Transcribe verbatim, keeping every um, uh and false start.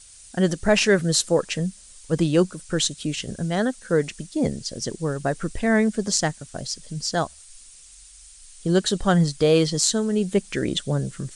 Under the pressure of misfortune, or the yoke of persecution, a man of courage begins, as it were, by preparing for the sacrifice of himself. He looks upon his days as so many victories won from